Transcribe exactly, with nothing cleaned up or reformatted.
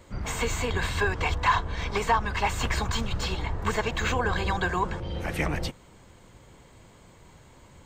Cessez le feu, Delta. Les armes classiques sont inutiles. Vous avez toujours le rayon de l'aube? Affirmatif.